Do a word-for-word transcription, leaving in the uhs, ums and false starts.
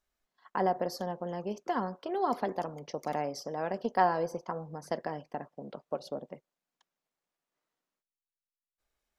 a la persona con la que está, que no va a faltar mucho para eso. La verdad es que cada vez estamos más cerca de estar juntos, por suerte.